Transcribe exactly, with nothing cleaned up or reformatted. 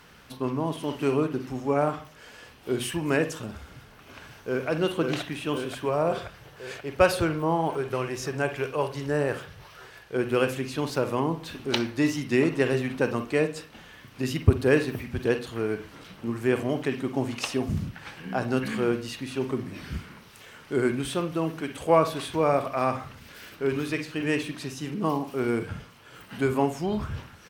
en ce moment sont heureux de pouvoir euh, soumettre euh, à notre discussion ce soir, et pas seulement euh, dans les cénacles ordinaires euh, de réflexion savante, euh, des idées, des résultats d'enquête, des hypothèses, et puis peut-être, euh, nous le verrons, quelques convictions à notre euh, discussion commune. Euh, nous sommes donc trois ce soir à euh, nous exprimer successivement euh, devant vous.